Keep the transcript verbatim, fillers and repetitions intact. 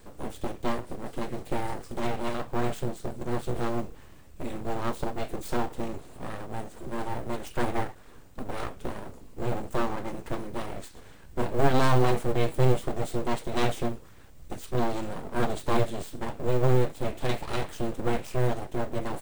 I've stepped back and we're taking care of the day-to-day operations of the nursing home, and we'll also be consulting uh, with, with our administrator about uh, moving forward in the coming days. But we're a long way from being finished with this investigation. It's really in the early stages, but we wanted to take action to make sure that there would be no